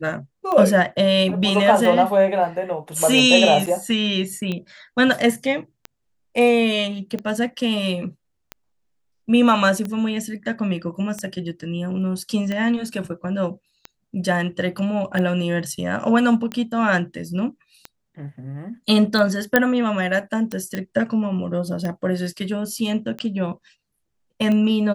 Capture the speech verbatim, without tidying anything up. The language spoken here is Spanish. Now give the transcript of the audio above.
Nada. O Ay, sea, eh, me puso vine a cansona, hacer... fue de grande, no, pues valiente Sí, gracia. sí, sí. Bueno, es que, eh, ¿qué pasa? Que mi mamá sí fue muy estricta conmigo como hasta que yo tenía unos quince años, que fue cuando ya entré como a la universidad, o bueno, un poquito antes, ¿no? Ujú. Entonces, pero mi mamá era tanto estricta como amorosa, o sea, por eso es que yo siento que yo en mí no